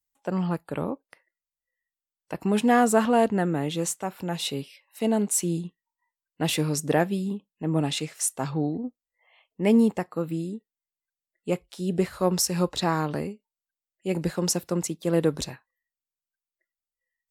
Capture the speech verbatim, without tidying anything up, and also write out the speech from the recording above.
tenhle krok, tak možná zahlédneme, že stav našich financí, našeho zdraví nebo našich vztahů není takový, jaký bychom si ho přáli, jak bychom se v tom cítili dobře.